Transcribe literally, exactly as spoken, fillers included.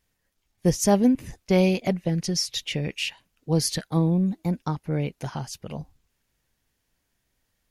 The Seventh-day Adventist Church was to own and operate the hospital.